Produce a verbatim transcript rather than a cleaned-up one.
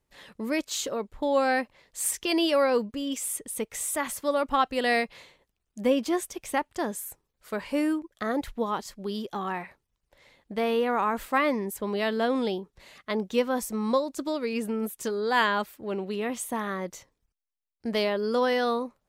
Rich or poor, skinny or obese, successful or popular, they just accept us for who and what we are. They are our friends when we are lonely and give us multiple reasons to laugh when we are sad. They are loyal,